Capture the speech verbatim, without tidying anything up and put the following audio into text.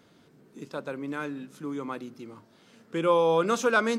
esta terminal fluvio-marítima. Pero no solamente